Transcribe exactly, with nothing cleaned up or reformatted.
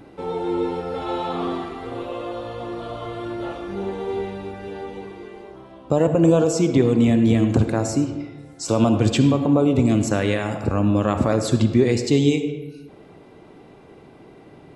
Para pendengar Sidonian yang terkasih, selamat berjumpa kembali dengan saya, Romo Rafael Sudibyo S C Y,